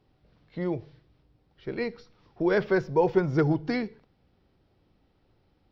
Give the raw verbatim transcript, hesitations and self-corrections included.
Q של X הוא אפס באופן זהותי